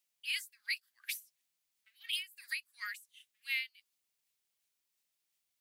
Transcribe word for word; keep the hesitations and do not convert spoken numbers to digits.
is the recourse? What is the recourse when